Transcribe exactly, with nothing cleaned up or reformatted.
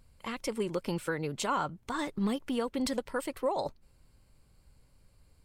actively looking for a new job, but might be open to the perfect role,